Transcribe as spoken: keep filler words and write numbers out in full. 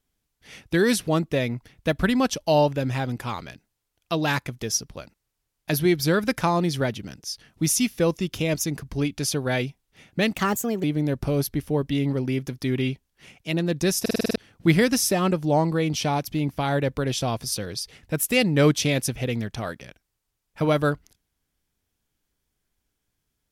There is one thing that pretty much all of them have in common: a lack of discipline. As we observe the colony's regiments, we see filthy camps in complete disarray, men constantly leaving their posts before being relieved of duty, and in the distance, we hear the sound of long-range shots being fired at British officers that stand no chance of hitting their target. However,